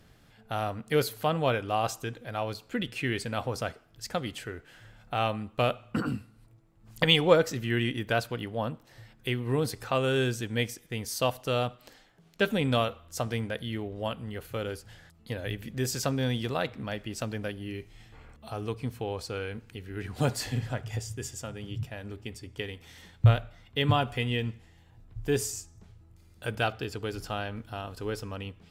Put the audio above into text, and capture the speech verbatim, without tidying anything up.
Um, it was fun while it lasted, and I was pretty curious, and I was like, this can't be true. Um, but I mean, it works if you really, if that's what you want. It ruins the colors, it makes things softer. Definitely not something that you want in your photos. You know, if this is something that you like, it might be something that you are looking for. So if you really want to, I guess this is something you can look into getting. But in my opinion, this adapter is a waste of time, uh, it's a waste of money.